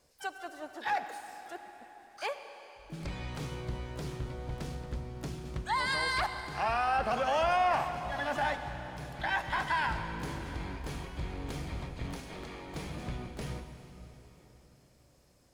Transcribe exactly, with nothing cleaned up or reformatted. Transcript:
ちょっとちょっとちょっと X ちょっとえあー食べおーやめなさい